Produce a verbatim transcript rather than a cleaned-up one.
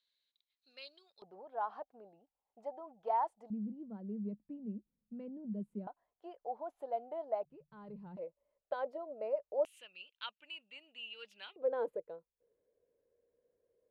ਮੈਨੂੰ ਉਦੋਂ ਰਾਹਤ ਮਿਲੀ ਜਦੋਂ ਗੈਸ ਡਿਲੀਵਰੀ ਵਾਲੇ ਵਿਅਕਤੀ ਨੇ ਮੈਨੂੰ ਦੱਸਿਆ ਕਿ ਉਹ ਸਿਲੰਡਰ ਲੈ ਕੇ ਆ ਰਿਹਾ ਹੈ ਤਾਂ ਜੋ ਮੈਂ ਉਸ ਸਮੇਂ ਆਪਣੇ ਦਿਨ ਦੀ ਯੋਜਨਾ ਬਣਾ ਸਕਾਂ।